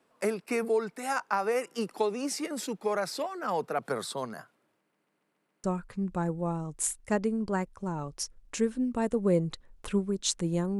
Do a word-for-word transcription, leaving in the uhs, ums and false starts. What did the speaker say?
el que voltea a ver y codicia en su corazón a otra persona. Darkened by wild, scudding black clouds, driven by the wind through which the young